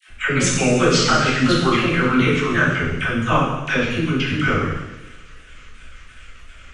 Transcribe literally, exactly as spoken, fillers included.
and small list that he was working every day for nothing and thought that he would do better.